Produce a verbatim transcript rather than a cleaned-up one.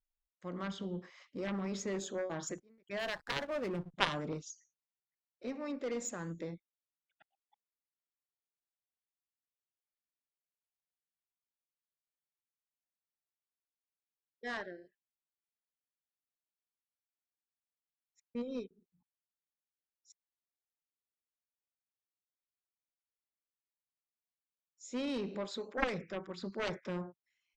formar su, digamos, irse de su hogar, se tiene que quedar a cargo de los padres. Es muy interesante. Claro, sí, sí, por supuesto, por supuesto.